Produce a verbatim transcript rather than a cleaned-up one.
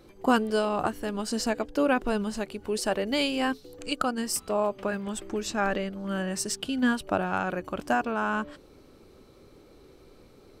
Cuando hacemos esa captura podemos aquí pulsar en ella y con esto podemos pulsar en una de las esquinas para recortarla.